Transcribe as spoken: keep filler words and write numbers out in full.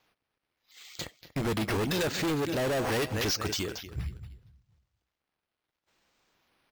Über die Gründe dafür wird leider selten diskutiert.